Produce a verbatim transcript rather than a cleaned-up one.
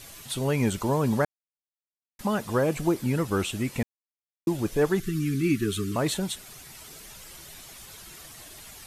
Counseling is growing rapidly. Rockmont Graduate University can help you with everything you need as a licensed